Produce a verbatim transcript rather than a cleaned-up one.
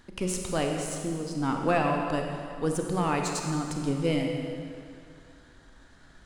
took his place. He was not well, but was obliged not to give in.